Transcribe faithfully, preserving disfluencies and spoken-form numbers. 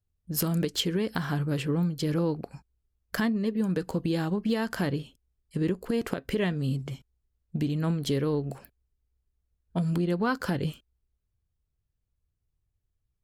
zombekirwe aha rubaju rw'omugyera ogu kandi n'ebyombeko byabo bya kare ebirikwetwa piramide biri n'omugyera ogu. Omu bwire bwa kare